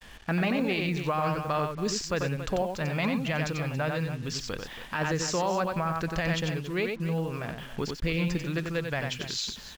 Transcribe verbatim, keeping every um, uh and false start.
And many ladies round about whispered and talked, and many gentlemen nodded and whispered, as they saw what marked attention the great nobleman was paying to the little adventuress.